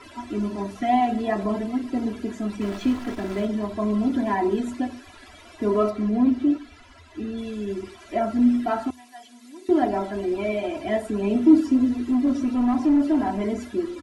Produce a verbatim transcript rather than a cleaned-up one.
e não consegue, e aborda muito tema de ficção científica também, de uma forma muito realista, que eu gosto muito, e é um filme que passa uma mensagem muito legal também, é, é assim, é impossível, impossível não se emocionar vendo esse filme.